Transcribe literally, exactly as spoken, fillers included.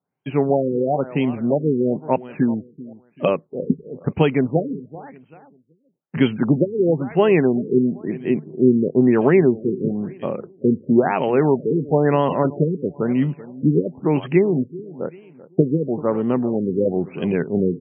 reason why a lot of teams never went up to uh, to play Gonzaga. Because Gonzaga wasn't playing in in in, in, in the arenas in uh, in Seattle. They were, they were playing on, on campus, and you you watch those games. Uh, the Rebels. I remember when the Rebels in their in their